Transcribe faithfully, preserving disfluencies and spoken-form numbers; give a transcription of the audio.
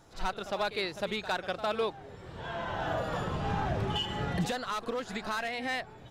छात्र सभा के सभी कार्यकर्ता लोग जन आक्रोश दिखा रहे हैं।